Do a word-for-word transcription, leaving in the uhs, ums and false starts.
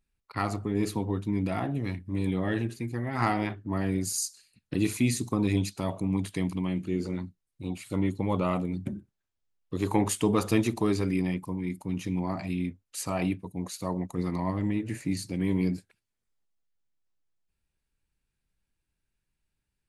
Caso apareça uma oportunidade, velho, melhor a gente tem que agarrar, né? Mas é difícil quando a gente tá com muito tempo numa empresa, né? A gente fica meio incomodado, né? Porque conquistou bastante coisa ali, né? E, como, e continuar e sair para conquistar alguma coisa nova é meio difícil, dá meio medo.